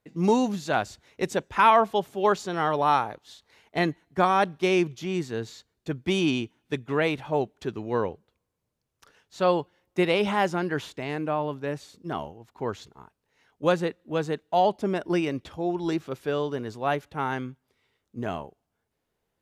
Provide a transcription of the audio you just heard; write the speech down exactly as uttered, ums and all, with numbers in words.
It moves us. It's a powerful force in our lives. And God gave Jesus to be the great hope to the world. So, did Ahaz understand all of this? No, of course not. Was it, was it ultimately and totally fulfilled in his lifetime? No.